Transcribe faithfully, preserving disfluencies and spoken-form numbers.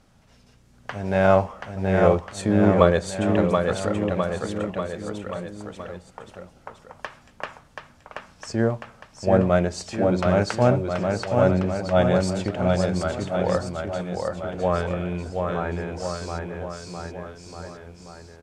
And now, and now, two minus two minus two minus two minus zero. One minus two is minus one, minus one minus two times minus four, one minus minus minus minus minus.